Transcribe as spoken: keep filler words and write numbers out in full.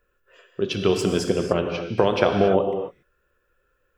Richard Dawson is going to branch branch out more